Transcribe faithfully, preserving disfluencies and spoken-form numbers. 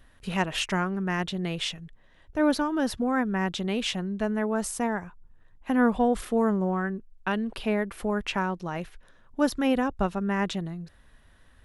He had a strong imagination. There was almost more imagination than there was Sarah, and her whole forlorn, uncared-for child life was made up of imagining.